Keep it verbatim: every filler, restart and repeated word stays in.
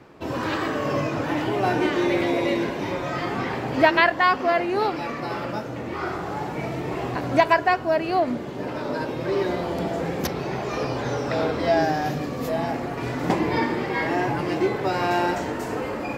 Lagi di Jakarta Aquarium. Jakarta Aquarium. Jakarta Aquarium. Dia, dia, sama Dipa.